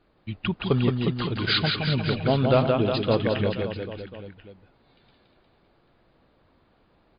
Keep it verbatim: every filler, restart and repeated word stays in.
du tout premier titre de champion du Rwanda de l'histoire du club.